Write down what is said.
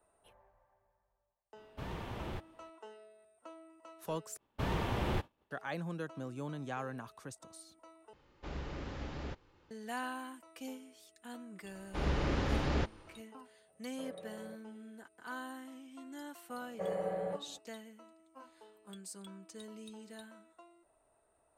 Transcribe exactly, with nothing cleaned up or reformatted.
Volks hundert Millionen Jahre nach Christus. Lag ich angewickelt neben einer Feuerstelle und summte Lieder.